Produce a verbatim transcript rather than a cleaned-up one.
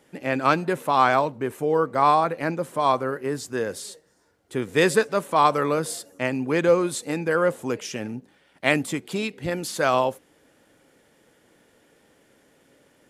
and undefiled before God and the Father is this, to visit the fatherless and widows in their affliction, and to keep himself